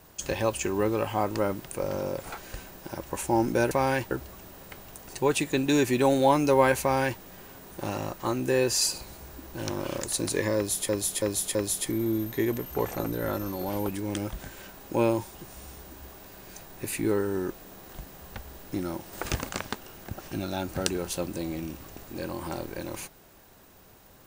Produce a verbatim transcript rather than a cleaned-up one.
that helps your regular hard drive uh, uh, perform better. So what you can do if you don't want the Wi-Fi uh, on this, uh, since it has just just just two gigabit ports on there, I don't know why would you want to. Well, if you're, you know, in a LAN party or something and they don't have enough